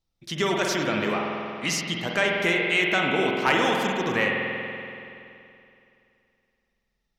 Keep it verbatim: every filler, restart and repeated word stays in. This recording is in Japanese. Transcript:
起業家集団では意識高い経営単語を多用することで